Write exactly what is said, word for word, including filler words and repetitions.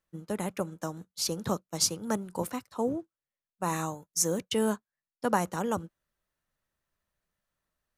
tôi đã trùng tụng xiển thuật và xiển minh của Phát Thú. Vào giữa trưa, tôi bày tỏ lòng